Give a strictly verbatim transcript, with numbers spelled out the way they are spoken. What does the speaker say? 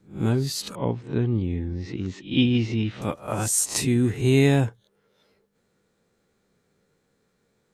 Most of the news is easy for us to hear.